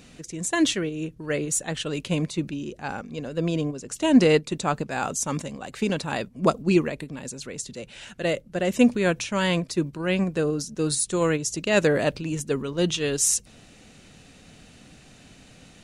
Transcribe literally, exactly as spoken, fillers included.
sixteenth century, race actually came to be, um, you know, the meaning was extended to talk about something like phenotype, what we recognize as race today. But I, but I think we are trying to bring those those stories together, at least the religious